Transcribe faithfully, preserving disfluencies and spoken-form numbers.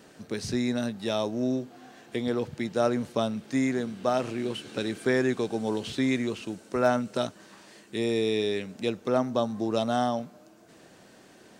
campesinas, Yabú, en el hospital infantil, en barrios periféricos como Los Cirios, Su Planta, eh, y el plan Bamburanao.